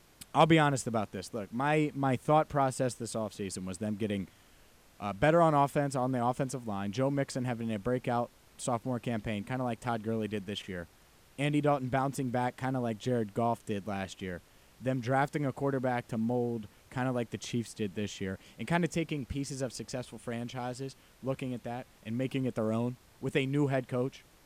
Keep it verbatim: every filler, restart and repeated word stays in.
I'll be honest about this. Look, my, my thought process this offseason was them getting uh, better on offense on the offensive line. Joe Mixon having a breakout sophomore campaign, kind of like Todd Gurley did this year. Andy Dalton bouncing back, kind of like Jared Goff did last year. Them drafting a quarterback to mold, kind of like the Chiefs did this year. And kind of taking pieces of successful franchises, looking at that, and making it their own with a new head coach